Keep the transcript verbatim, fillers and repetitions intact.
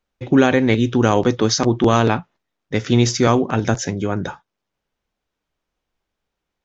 Molekularen egitura hobeto ezagutu ahala, definizio hau aldatzen joan da.